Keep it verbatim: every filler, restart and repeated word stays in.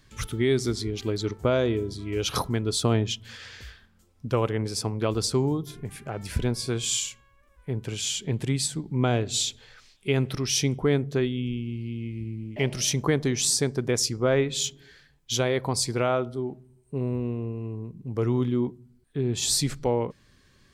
portuguesas e as leis europeias e as recomendações da Organização Mundial da Saúde. Enfim, há diferenças entre, entre isso, mas entre os cinquenta e, entre os cinquenta e os sessenta decibéis já é considerado um, um barulho excessivo para o,